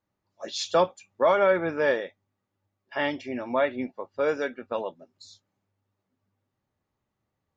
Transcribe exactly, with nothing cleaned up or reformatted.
I stopped right over there, panting and waiting for further developments.